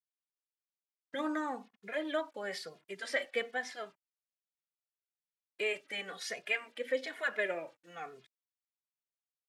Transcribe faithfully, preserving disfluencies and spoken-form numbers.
No, no, re loco eso. Entonces, ¿qué pasó? Este, no sé qué, qué fecha fue, pero no,